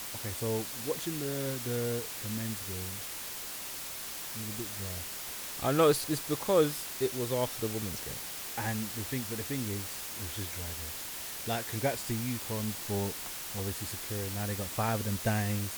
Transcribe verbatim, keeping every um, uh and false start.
Okay, so watching the the, the men's game, it was a bit dry. I know it's, it's because it was after the women's game. And the thing, but the thing is, it was just dry there. Like, congrats to UConn for obviously securing. Now they got five of them things.